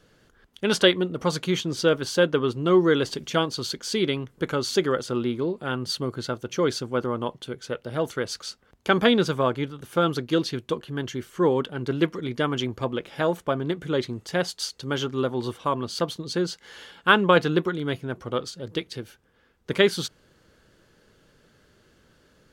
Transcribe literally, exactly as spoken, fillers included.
In a statement, the prosecution service said there was no realistic chance of succeeding because cigarettes are legal and smokers have the choice of whether or not to accept the health risks. Campaigners have argued that the firms are guilty of documentary fraud and deliberately damaging public health by manipulating tests to measure the levels of harmless substances and by deliberately making their products addictive. The case was